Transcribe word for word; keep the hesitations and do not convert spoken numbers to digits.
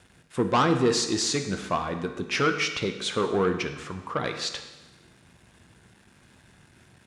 For by this is signified that the church takes her origin from Christ.